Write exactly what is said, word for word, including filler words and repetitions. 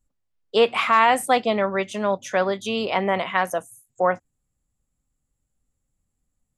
it has like an original trilogy and then it has a fourth